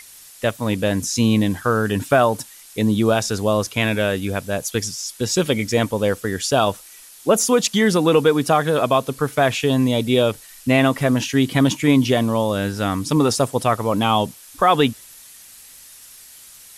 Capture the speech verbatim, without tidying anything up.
definitely been seen and heard and felt in the U S as well as Canada. You have that spe- specific example there for yourself. Let's switch gears a little bit. We talked about the profession, the idea of nanochemistry, chemistry in general, as um, some of the stuff we'll talk about now probably